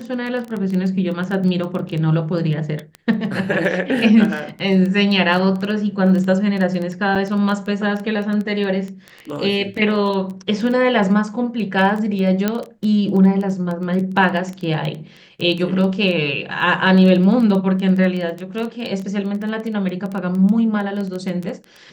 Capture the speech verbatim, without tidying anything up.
es una de las profesiones que yo más admiro porque no lo podría hacer. En- Ajá. Enseñar a otros y cuando estas generaciones cada vez son más pesadas que las anteriores, No, eh, sí. pero es una de las más complicadas, diría yo, y una de las más mal pagas que hay. Eh, yo creo Sí. que a, a nivel mundo, porque en realidad yo creo que especialmente en Latinoamérica pagan muy mal a los docentes